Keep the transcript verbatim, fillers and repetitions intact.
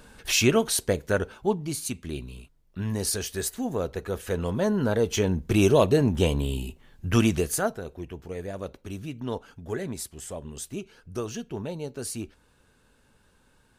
в широк спектър от дисциплини. Не съществува такъв феномен, наречен природен гений. Дори децата, които проявяват привидно големи способности, дължат уменията си